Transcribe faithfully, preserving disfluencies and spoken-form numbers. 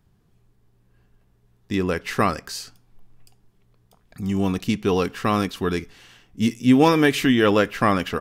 the electronics. You want to keep the electronics where they, you, you want to make sure your electronics are